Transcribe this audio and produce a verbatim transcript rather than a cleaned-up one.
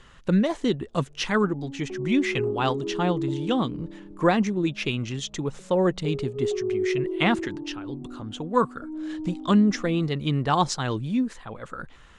The method of charitable distribution while the child is young gradually changes to authoritative distribution after the child becomes a worker. The untrained and indocile youth, however,